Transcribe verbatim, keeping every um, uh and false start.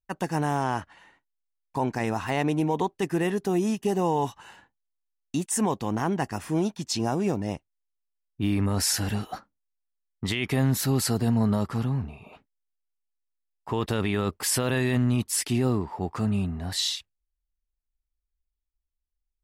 だったかな。今回は早めに戻ってくれるといいけど、いつもとなんだか雰囲気違うよね。今さら、事件捜査でもなかろうに。こたびは腐れ縁に付き合う他になし。